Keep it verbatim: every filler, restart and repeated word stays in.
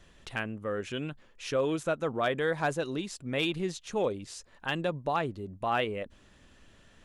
ten version shows that the writer has at least made his choice and abided by it.